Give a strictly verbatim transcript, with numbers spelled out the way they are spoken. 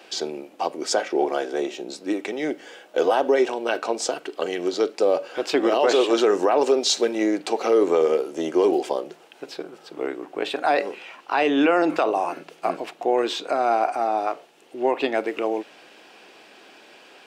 and public sector organisations. Can you elaborate on that concept? I mean, was it uh, that's a good was, question. It, was it of relevance when you took over the Global Fund? That's a, that's a very good question. I oh. I learned a lot, uh, of course, uh, uh, working at the Global